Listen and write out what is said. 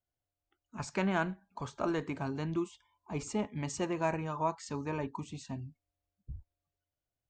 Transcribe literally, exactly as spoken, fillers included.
Azkenean, kostaldetik aldenduz, haize mesedegarriagoak zeudela ikusi zen.